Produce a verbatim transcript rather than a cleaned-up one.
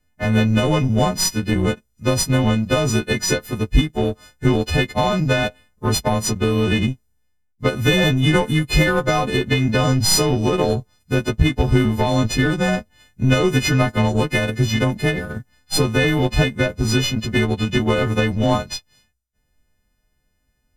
and then no one wants to do it, thus no one does it except for the people who will take on that responsibility. But then you don't you care about it being done so little that the people who volunteer that know that you're not going to look at it because you don't care. So they will take that position to be able to do whatever they want